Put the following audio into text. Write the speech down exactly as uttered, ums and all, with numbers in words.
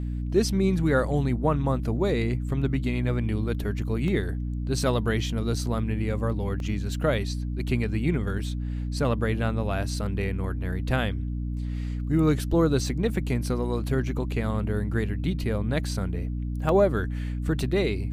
This means we are only one month away from the beginning of a new liturgical year, the celebration of the solemnity of our Lord Jesus Christ, the King of the universe, celebrated on the last Sunday in Ordinary Time. We will explore the significance of the liturgical calendar in greater detail next Sunday. However, for today,